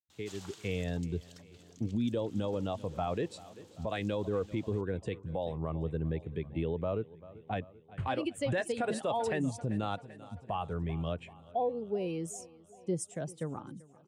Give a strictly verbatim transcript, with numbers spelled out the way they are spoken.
and we don't know enough about it, but I know there are people who are going to take the ball and run with it and make a big deal about it. I, I, I think it's safe that to say kind of stuff tends to not bother me much. Always distrust Iran.